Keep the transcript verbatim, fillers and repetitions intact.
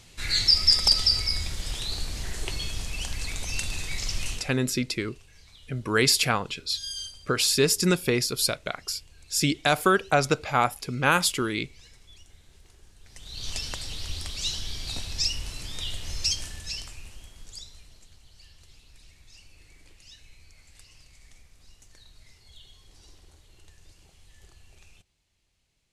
Tendency two, embrace challenges. Persist in the face of setbacks. See effort as the path to mastery.